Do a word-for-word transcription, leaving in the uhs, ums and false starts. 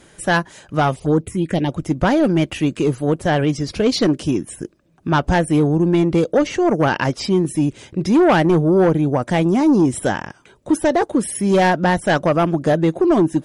vavhoti kana kuti biometric voter registration kits. Mapazi ehurumende oshorwa achinzi ndiwo ane huori hwakanyanyisa. Kusada kusiya basa kwavamugabe kunonzi